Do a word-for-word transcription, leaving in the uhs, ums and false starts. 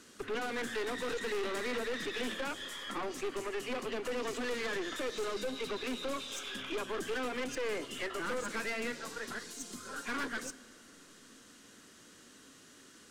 Afortunadamente no corre peligro la vida del ciclista, aunque como decía José Antonio González Linares, esto es un auténtico Cristo, y afortunadamente el doctor...